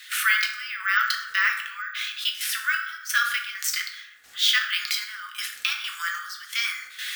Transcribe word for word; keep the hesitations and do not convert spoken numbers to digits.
Frantically around to the back door, he threw himself against it, shouting to know if anyone was within.